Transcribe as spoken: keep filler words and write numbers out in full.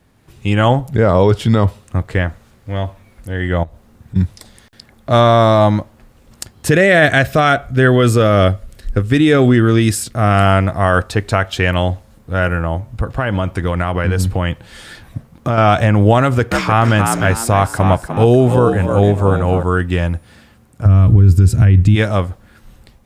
You know? Yeah, I'll let you know. Okay. Well, there you go. Hmm. Um, today I, I thought there was a, a video we released on our TikTok channel. I don't know, probably a month ago now by mm-hmm. this point. Uh, and one of the comments, the comments I saw I come saw up come over, over and over and over and over again uh, was this idea of